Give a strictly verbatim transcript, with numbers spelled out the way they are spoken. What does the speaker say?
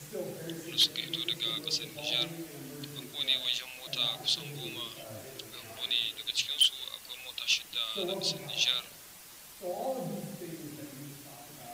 da suka hito daga ƙasar Nijar an kone wajen mota kusan goma. An kone daga cikinsu akwai mota shida na ƙasar Nijar.